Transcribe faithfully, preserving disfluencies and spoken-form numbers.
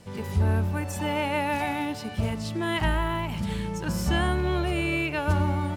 If love waits there to catch my eye, so suddenly